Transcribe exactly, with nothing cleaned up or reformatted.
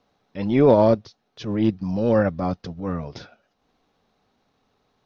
And you ought to read more about the world.